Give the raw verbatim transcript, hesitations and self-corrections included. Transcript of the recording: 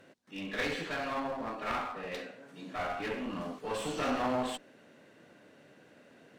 din trei sute nouă contracte din cartierul nou, o sută nouă